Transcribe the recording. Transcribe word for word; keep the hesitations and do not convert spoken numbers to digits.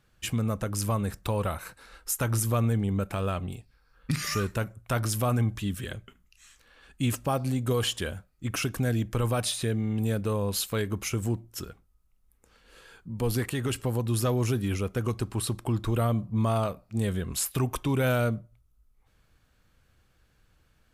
Byliśmy na tak zwanych torach z tak zwanymi metalami przy tak, tak zwanym piwie. I wpadli goście i krzyknęli: prowadźcie mnie do swojego przywódcy. Bo z jakiegoś powodu założyli, że tego typu subkultura ma, nie wiem, strukturę